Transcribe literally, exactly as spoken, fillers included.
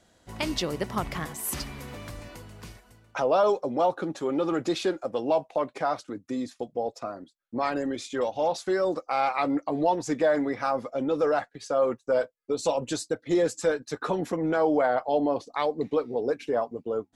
Enjoy the podcast. Hello and welcome to another edition of the Lob Podcast with D's Football Times. My name is Stuart Horsfield, uh, and, and once again we have another episode that, that sort of just appears to, to come from nowhere, almost out the blue, well literally out the blue.